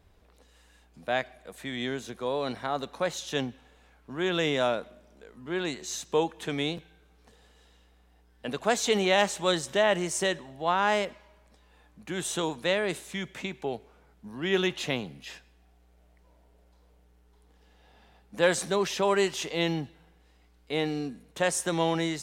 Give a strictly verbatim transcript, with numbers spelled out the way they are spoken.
back a few years ago, and how the question really, uh, really spoke to me. And the question he asked was that, he said, why do so very few people really change? There's no shortage in, in testimonies